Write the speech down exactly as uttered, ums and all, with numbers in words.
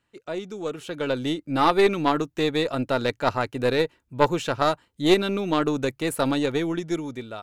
ಈ ಐದು ವರುಷಗಳಲ್ಲಿ ನಾವೇನು ಮಾಡುತ್ತೇವೆ ಅಂತ ಲೆಕ್ಕ ಹಾಕಿದರೆ ಬಹುಶಃ ಏನನ್ನೂ ಮಾಡುವುದಕ್ಕೆ ಸಮಯವೇ ಉಳಿದಿರುವುದಿಲ್ಲ.